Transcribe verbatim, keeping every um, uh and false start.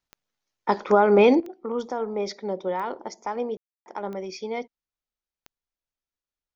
Actualment, l'ús del mesc natural està limitat a la medicina xinesa.